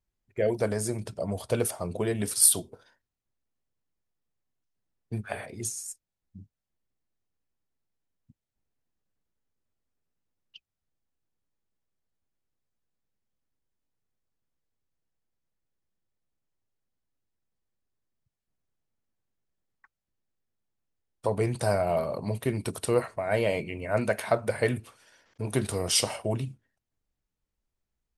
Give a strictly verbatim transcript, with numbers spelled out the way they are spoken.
الجودة لازم تبقى مختلفة عن كل اللي في السوق. بحيث طب انت ممكن تقترح معايا، يعني عندك حد حلو ممكن ترشحه لي؟